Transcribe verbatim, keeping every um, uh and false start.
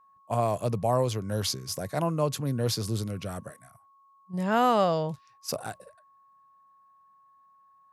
uh, of the borrowers were nurses. Like, I don't know too many nurses losing their job right now. No. So I,